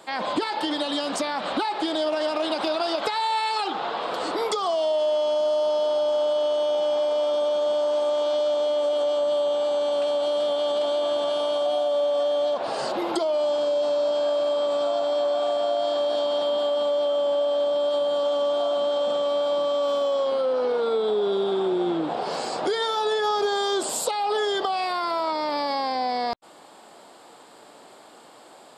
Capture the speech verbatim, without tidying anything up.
Y aquí viene Alianza, la tiene Brian Reina, que de medio tal. ¡Gol! ¡Gol! ¡De Alianza Lima!